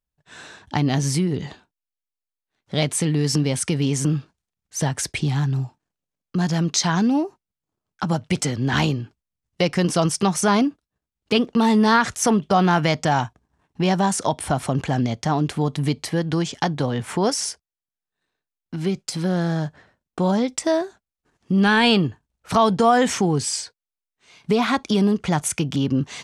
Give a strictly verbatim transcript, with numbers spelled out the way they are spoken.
Ein Asyl. Rätsel lösen wär's gewesen, sag's Piano. Madame Ciano? Aber bitte, nein. Wer könnte sonst noch sein? Denkt mal nach zum Donnerwetter. Wer war's Opfer von Planetta und wurde Witwe durch Adolphus? Witwe Bolte? Nein, Frau Dollfuß. Wer hat ihr nen Platz gegeben?